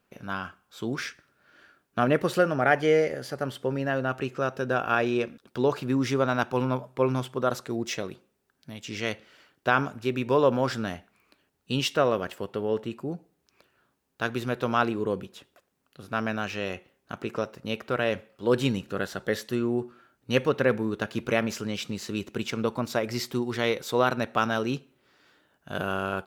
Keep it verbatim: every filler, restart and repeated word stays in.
na súš. No a v neposlednom rade sa tam spomínajú napríklad teda aj plochy využívané na poľnohospodárske účely. Čiže tam, kde by bolo možné inštalovať fotovoltiku, tak by sme to mali urobiť. To znamená, že napríklad niektoré plodiny, ktoré sa pestujú, nepotrebujú taký priamy slnečný svit, pričom dokonca existujú už aj solárne panely,